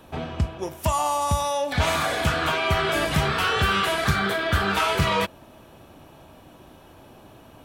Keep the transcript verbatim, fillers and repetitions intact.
will fall.